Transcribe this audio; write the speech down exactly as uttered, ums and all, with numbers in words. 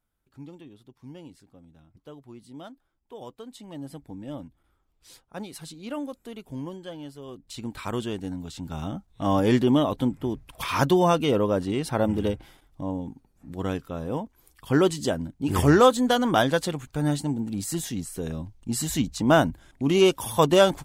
긍정적 요소도 분명히 있을 겁니다. 있다고 보이지만 또 어떤 측면에서 보면 아니 사실 이런 것들이 공론장에서 지금 다뤄져야 되는 것인가? 어, 예를 들면 어떤 또 과도하게 여러 가지 사람들의 어, 뭐랄까요? 걸러지지 않는. 이 네. 걸러진다는 말 자체를 불편해하시는 분들이 있을 수 있어요. 있을 수 있지만 우리의 거대한